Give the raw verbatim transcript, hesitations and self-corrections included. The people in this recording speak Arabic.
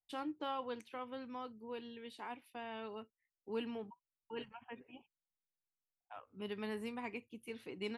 شنطة والترافل موج والمش عارفة والموبايل والمفاتيح. بنبقى نازلين بحاجات كتير في ايدينا.